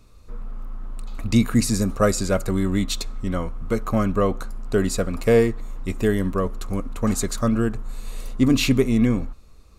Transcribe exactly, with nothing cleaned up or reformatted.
decreases in prices after we reached, you know, Bitcoin broke thirty-seven K, Ethereum broke twenty-six hundred, even Shiba Inu